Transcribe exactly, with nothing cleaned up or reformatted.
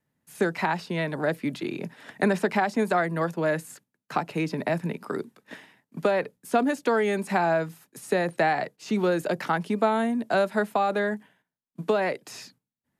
Circassian refugee. And the Circassians are a Northwest Caucasian ethnic group. But some historians have said that she was a concubine of her father, but